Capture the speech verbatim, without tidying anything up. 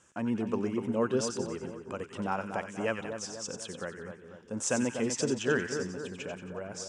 I neither believe nor disbelieve it, but it cannot affect the evidence, said Sir Gregory. Then send the case to the jury, said Mister Chaffanbrass.